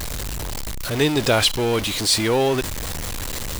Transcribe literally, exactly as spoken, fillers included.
and in the dashboard you can see all the